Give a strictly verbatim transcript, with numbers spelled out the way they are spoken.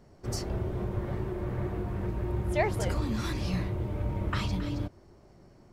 Seriously. What's going on here? Aiden. Aiden.